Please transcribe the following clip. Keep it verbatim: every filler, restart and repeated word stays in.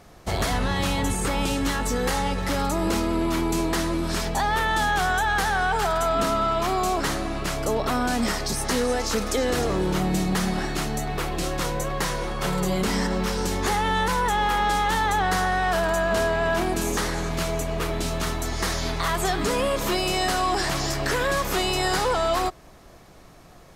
Am I insane not to let go? Oh, go on, just do what you do. And it hurts as I bleed for you, cry for you.